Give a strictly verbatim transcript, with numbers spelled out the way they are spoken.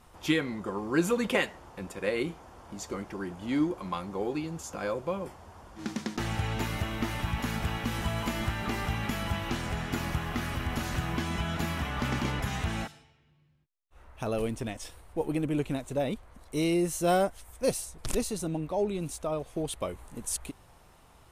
Jim Grizzly Kent, and today he's going to review a Mongolian style bow. Hello Internet. What we're going to be looking at today is uh, this. This is the Mongolian style horsebow. It's